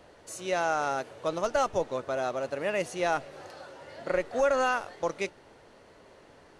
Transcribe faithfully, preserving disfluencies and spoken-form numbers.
Decía, cuando faltaba poco para, para terminar, decía, recuerda por qué